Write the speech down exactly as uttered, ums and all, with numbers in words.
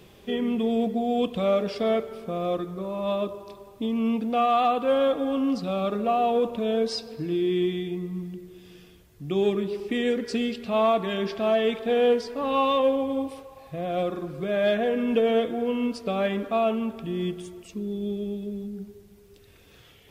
Dem du guter Schöpfer Gott, in Gnade unser lautes Flehen. Durch vierzig Tage steigt es auf, Herr, wende uns dein Antlitz zu.